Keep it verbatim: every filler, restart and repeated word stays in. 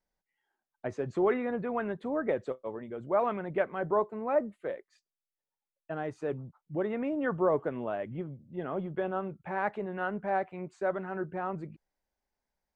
I said, so what are you going to do when the tour gets over? And he goes, well, I'm going to get my broken leg fixed. And I said, what do you mean your broken leg? You've, you know, you've been unpacking and unpacking seven hundred pounds of